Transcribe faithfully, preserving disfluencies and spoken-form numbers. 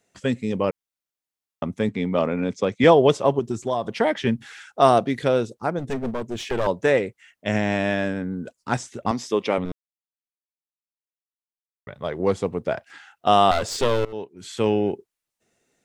thinking about I'm thinking about it, and it's like, yo, what's up with this law of attraction? Uh, because I've been thinking about this shit all day, and I st- I'm still driving. Like, what's up with that? Uh, so so